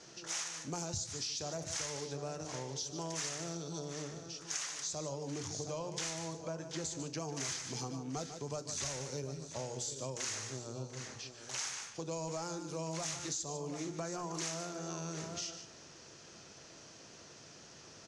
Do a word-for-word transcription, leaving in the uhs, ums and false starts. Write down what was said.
محض شرف داده بر آسمانش. سلام خدا باد بر جسم و جانش، محمد بود زائر آستانش. خداوند را وحی ثانی بیانش،